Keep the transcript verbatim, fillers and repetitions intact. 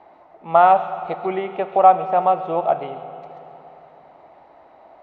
মাছ, ভেকুলী, কেঁকোৰা, মিছা মাছ, জোক আদি।